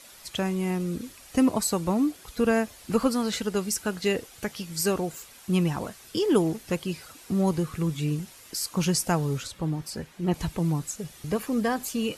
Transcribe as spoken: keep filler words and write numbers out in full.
tym osobom, które wychodzą ze środowiska, gdzie takich wzorów nie miały. Ilu takich młodych ludzi skorzystało już z pomocy, metapomocy? Do fundacji